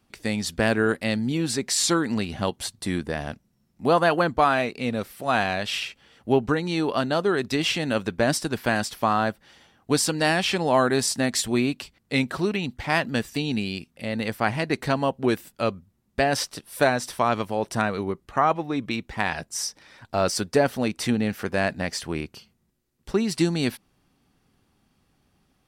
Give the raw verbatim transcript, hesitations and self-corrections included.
things better, and music certainly helps do that. Well, that went by in a flash. We'll bring you another edition of the Best of the Fast Five with some national artists next week, including Pat Metheny. And if I had to come up with a best Fast Five of all time, it would probably be Pat's. Uh, so definitely tune in for that next week. Please do me a